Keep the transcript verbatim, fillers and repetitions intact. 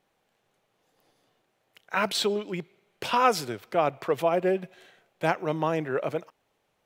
Absolutely positive God provided that reminder of an